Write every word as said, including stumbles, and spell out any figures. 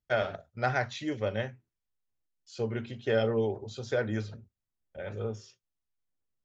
a narrativa, né, sobre o que que era o o socialismo. Elas